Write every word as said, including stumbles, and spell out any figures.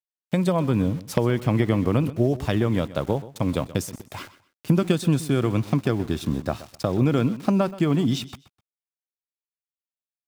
행정안부는 서울 경계경보는 오발령이었다고 정정했습니다. 김덕기 아침 뉴스 여러분 함께하고 계십니다. 자, 오늘은 한낮 기온이 이십팔